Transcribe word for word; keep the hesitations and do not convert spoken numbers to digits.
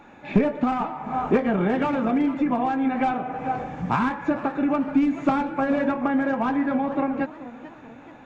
खेत था एक रेगड़ जमीन थी भवानी नगर। आज से तकरीबन तीस साल पहले जब मैं मेरे वालिद मोहतरम के